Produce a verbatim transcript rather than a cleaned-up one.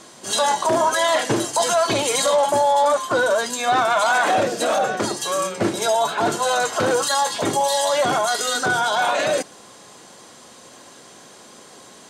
不可能不可你的莫是你啊，你要还是是那起模样的呢。